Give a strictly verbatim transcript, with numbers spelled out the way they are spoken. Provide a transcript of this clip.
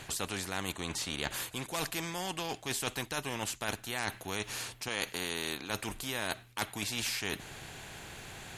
Stato islamico in Siria. In qualche modo questo attentato è uno spartiacque, cioè eh, la Turchia acquisisce